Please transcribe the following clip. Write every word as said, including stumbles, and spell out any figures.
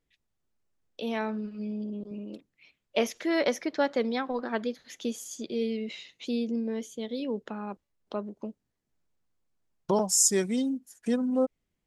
Et euh, est-ce que, est-ce que toi, t'aimes bien regarder tout ce qui est si- euh, film, série ou pas, pas beaucoup? Bon, série, film.